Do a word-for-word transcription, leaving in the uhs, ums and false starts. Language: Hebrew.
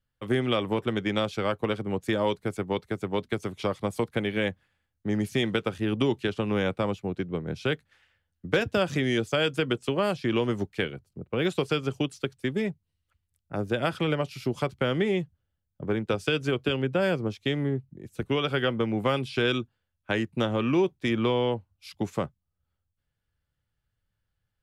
חייבים להלוות למדינה שרק הולכת ומוציאה עוד כסף ועוד כסף ועוד כסף, כשההכנסות כנראה ממיסים בטח ירדו, כי יש לנו האטה משמעותית במשק, בטח אם היא עושה את זה בצורה שהיא לא מבוקרת. זאת אומרת, ברגע שאתה עושה את זה חוץ תקציבי, אז זה אחלה למשהו שהוא חד פעמי, אבל אם תעשה את זה יותר מדי, אז משקיעים יסתכלו עליך גם במובן של ההתנהלות היא לא שקופה.